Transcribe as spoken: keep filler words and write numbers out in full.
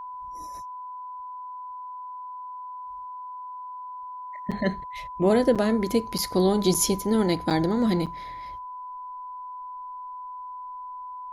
Bu arada ben bir tek psikoloğun cinsiyetine örnek verdim ama hani